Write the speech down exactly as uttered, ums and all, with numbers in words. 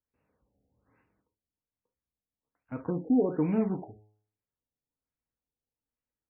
Отключил эту музыку.